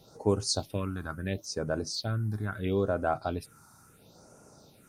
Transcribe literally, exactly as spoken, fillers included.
Corsa folle da Venezia ad Alessandria e ora da Alessandria